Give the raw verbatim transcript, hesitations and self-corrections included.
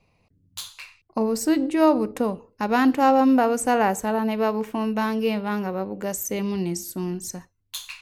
Obusujju obuto abantu abamu babusalaasala ne babufumba ng'enva nga babugasseemu n'essunsa.